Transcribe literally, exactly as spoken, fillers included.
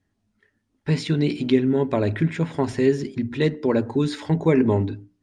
Passionné également par la culture française, il plaide pour la cause franco-allemande.